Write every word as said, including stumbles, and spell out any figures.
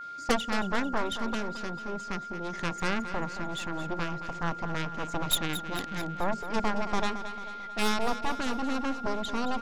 سه‌شنبه‌دان با ایشان در روستاهای ساحلی خزر، خراسان شمالی و ارتفاعات مرکزی و شرقی انباز ادامه دارد و نکته بعدی ما وقت برشان